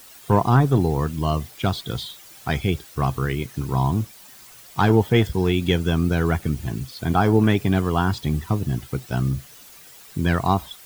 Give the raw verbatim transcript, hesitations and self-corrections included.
For I, the Lord, love justice. I hate robbery and wrong. I will faithfully give them their recompense, and I will make an everlasting covenant with them. Their off